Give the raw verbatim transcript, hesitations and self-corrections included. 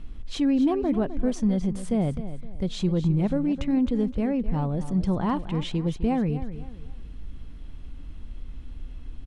She remembered what Percinet had said, that she would never return to the fairy palace until after she was buried.